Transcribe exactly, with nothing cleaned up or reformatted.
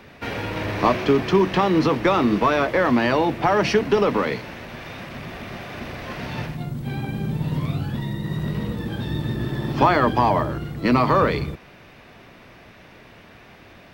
Up to two tons of gun via airmail parachute delivery. Firepower in a hurry.